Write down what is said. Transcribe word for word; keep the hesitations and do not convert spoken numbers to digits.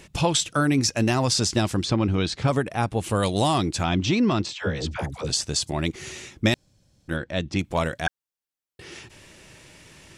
post-earnings analysis now from someone who has covered Apple for a long time. Gene Munster is back with us this morning, manager at Deepwater Apple.